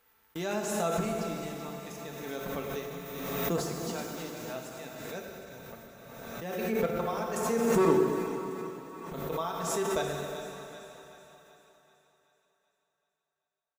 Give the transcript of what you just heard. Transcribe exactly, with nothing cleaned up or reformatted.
यह सभी चीजें हम किसके अंतर्गत पढ़ते हैं? तो शिक्षा के इतिहास के अंतर्गत, यानी कि वर्तमान से पूर्व, वर्तमान से पहले